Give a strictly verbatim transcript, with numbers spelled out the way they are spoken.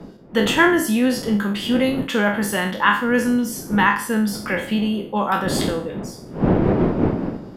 The term is used in computing to represent aphorisms, maxims, graffiti, or other slogans.